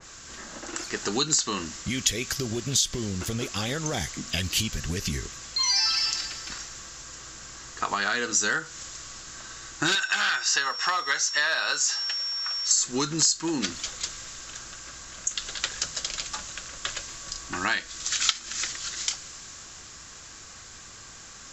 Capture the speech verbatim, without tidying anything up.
Get the wooden spoon. You take the wooden spoon from the iron rack and keep it with you. Got my items there. Save our progress as wooden spoon. All right.